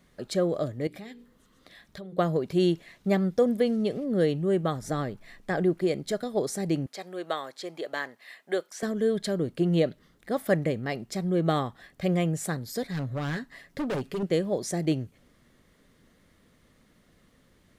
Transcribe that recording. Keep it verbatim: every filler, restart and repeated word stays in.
trâu ở nơi khác. Thông qua hội thi nhằm tôn vinh những người nuôi bò giỏi, tạo điều kiện cho các hộ gia đình chăn nuôi bò trên địa bàn được giao lưu trao đổi kinh nghiệm, góp phần đẩy mạnh chăn nuôi bò thành ngành sản xuất hàng hóa, thúc đẩy kinh tế hộ gia đình,